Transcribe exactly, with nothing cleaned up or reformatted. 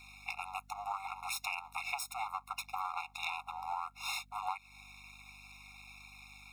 And the more you understand the history of a particular idea, the more you might